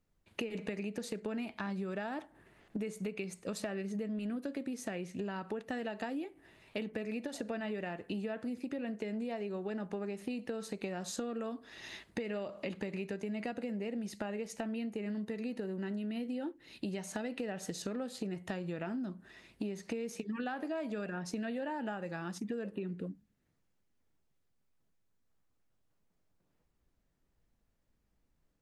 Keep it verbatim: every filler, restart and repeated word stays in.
que el perrito se pone a llorar desde que, o sea, desde el minuto que pisáis la puerta de la calle, el perrito se pone a llorar. Y yo al principio lo entendía, digo, bueno, pobrecito, se queda solo, pero el perrito tiene que aprender. Mis padres también tienen un perrito de un año y medio y ya sabe quedarse solo sin estar llorando. Y es que si no ladra, llora, si no llora, ladra, así todo el tiempo.